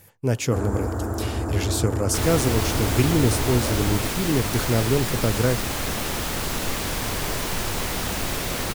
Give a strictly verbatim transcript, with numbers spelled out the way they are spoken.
на черном рынке. Режиссер рассказывал, что грим, использованный в фильме, вдохновлен фотографией